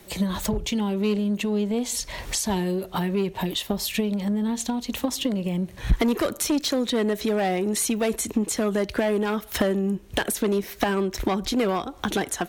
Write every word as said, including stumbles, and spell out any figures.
And I thought, you know, I really enjoy this, so I reapproached fostering, and then I started fostering again. And you've got two children of your own, so you waited until they'd grown up, and that's when you found, well, do you know what, I'd like to have